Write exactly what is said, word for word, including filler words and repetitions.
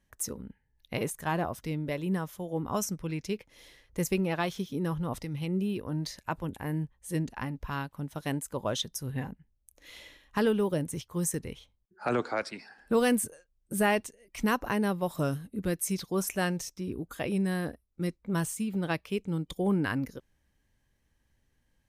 Aktion. Er ist gerade auf dem Berliner Forum Außenpolitik, deswegen erreiche ich ihn auch nur auf dem Handy und ab und an sind ein paar Konferenzgeräusche zu hören. Hallo Lorenz, ich grüße dich. Hallo Kathi. Lorenz, seit knapp einer Woche überzieht Russland die Ukraine mit massiven Raketen- und Drohnenangriffen.